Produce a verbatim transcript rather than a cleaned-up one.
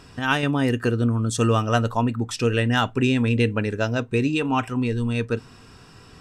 நியாயமாக இருக்கிறதுன்னு ஒன்று சொல்லுவாங்களா, அந்த காமிக் புக் ஸ்டோரி லைனை அப்படியே மெயின்டைன் பண்ணியிருக்காங்க. பெரிய மாற்றம் எதுவுமே பெரு